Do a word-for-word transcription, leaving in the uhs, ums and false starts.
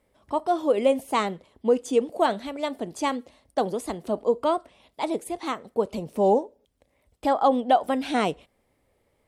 Có cơ hội lên sàn mới chiếm khoảng hai mươi lăm phần trăm tổng số sản phẩm ô cốp đã được xếp hạng của thành phố. Theo ông Đậu Văn Hải,